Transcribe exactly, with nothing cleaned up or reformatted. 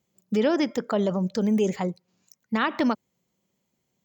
விரோதித்து கொள்ளவும் துணிந்தீர்கள். நாட்டு மக்